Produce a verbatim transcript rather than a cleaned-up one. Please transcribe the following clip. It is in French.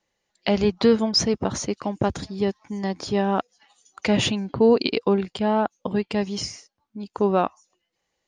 Elle est devancée par ses compatriotes Nadia Kravchenko et Olga Rukavishnikova.